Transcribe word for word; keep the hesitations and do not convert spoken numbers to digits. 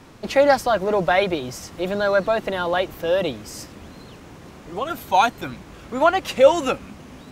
They treat us like little babies, even though we're both in our late thirties. We want to fight them. We want to kill them.